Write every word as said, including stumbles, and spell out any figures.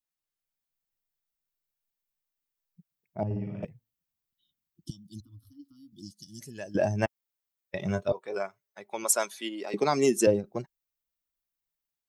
أيوه، أيوه. طب أنت متخيل طيب الكائنات اللي اللي هناك كائنات أو كده هيكون مثلًا في هيكونوا عاملين إزاي؟ هيكون